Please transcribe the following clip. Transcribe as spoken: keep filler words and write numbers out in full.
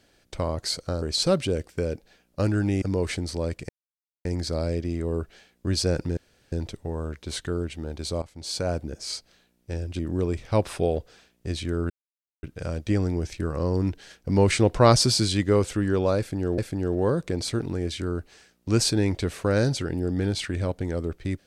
talks on a subject that underneath emotions like anxiety or resentment or discouragement is often sadness. And really helpful is you're uh, dealing with your own emotional process as you go through your life and your life and your work, and certainly as you're listening to friends or in your ministry helping other people.